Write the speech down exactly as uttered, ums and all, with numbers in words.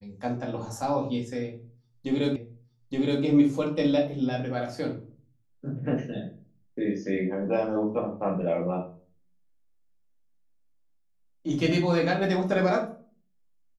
Me encantan los asados y ese, yo creo que, yo creo que es mi fuerte en la, en la preparación. Sí, sí, a mí también me gusta bastante, la verdad. ¿Y qué tipo de carne te gusta preparar?